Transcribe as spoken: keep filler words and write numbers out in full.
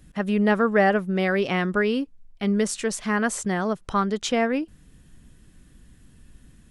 Have you never read of Mary Ambree and Mistress Hannah Snell of Pondicherry?